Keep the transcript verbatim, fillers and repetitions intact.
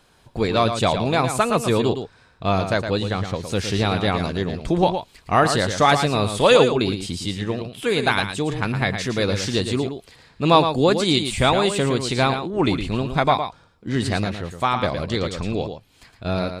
轨道角动量三个自由度，呃，在国际上首次实现了这样的这种突破，而且刷新了所有物理体系之中最大纠缠态制备的世界纪录。那么，国际权威学术期刊《物理评论快报》日前呢是发表了这个成果，呃。